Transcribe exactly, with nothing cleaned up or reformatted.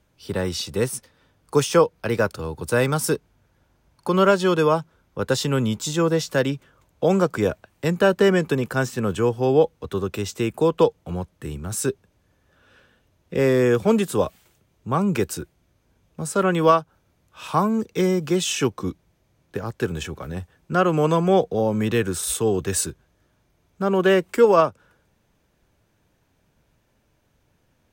平石です。ご視聴ありがとうございます。このラジオでは私の日常でしたり、音楽やエンターテインメントに関しての情報をお届けしていこうと思っています。えー、本日は満月、まあ、さらには半影月食で合ってるんでしょうかね、なるものも見れるそうです。なので今日は